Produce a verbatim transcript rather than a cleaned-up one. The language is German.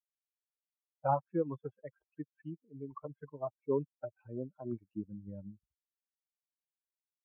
Dafür muss es explizit in den Konfigurationsdateien angegeben werden.